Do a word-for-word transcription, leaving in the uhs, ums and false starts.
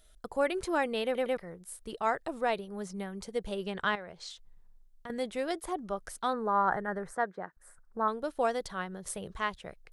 According to our native records, the art of writing was known to the pagan Irish, and the Druids had books on law and other subjects long before the time of Saint Patrick.